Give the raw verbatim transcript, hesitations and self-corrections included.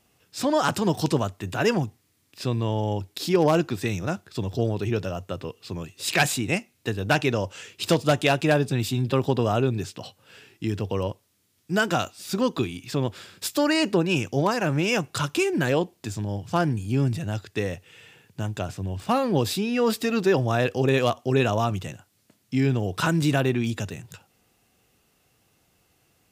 その後の言葉って誰もその気を悪くせんよな。その河本広太があったと、そのしかしね、だけど一つだけ諦めずに信じ取ることがあるんですというところ、なんかすごくいい。そのストレートにお前ら迷惑かけんなよってそのファンに言うんじゃなくて、なんかそのファンを信用してるぜお前俺は俺らはみたいないうのを感じられる言い方やんか。